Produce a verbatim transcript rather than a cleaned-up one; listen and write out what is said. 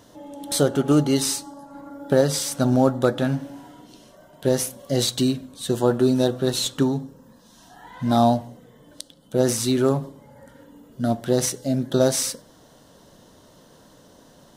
So to do this, press the mode button, press H D. So for doing that, press two. Now press zero. Now press M plus.